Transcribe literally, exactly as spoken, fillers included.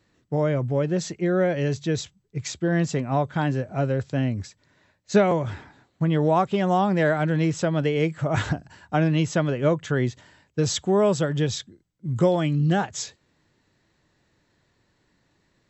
Boy, oh boy, this era is just experiencing all kinds of other things. So when you're walking along there underneath some of the underneath some of the oak trees, the squirrels are just going nuts.